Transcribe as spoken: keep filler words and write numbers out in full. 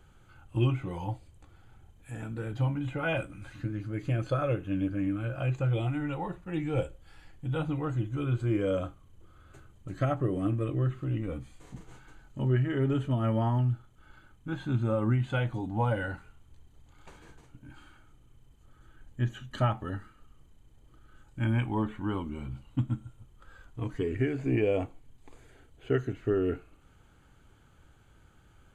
a loose roll, and they told me to try it because they can't solder it to anything. And I, I stuck it on there, and it works pretty good. It doesn't work as good as the uh, the copper one, but it works pretty good. Over here, this one I wound. This is a recycled wire. It's copper, and it works real good. Okay, here's the uh, circuits for